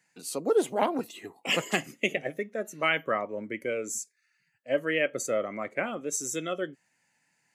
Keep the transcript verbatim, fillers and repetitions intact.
So what is wrong with you? I think that's my problem, because every episode I'm like, oh, this is another